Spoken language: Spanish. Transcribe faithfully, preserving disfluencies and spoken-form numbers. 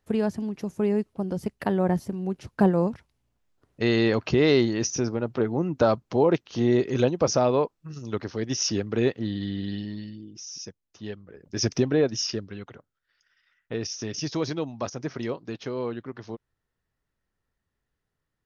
frío hace mucho frío y cuando hace calor hace mucho calor? Eh, ok, esta es buena pregunta porque el año pasado, lo que fue diciembre y septiembre, de septiembre a diciembre yo creo, este, sí estuvo haciendo bastante frío, de hecho yo creo que fue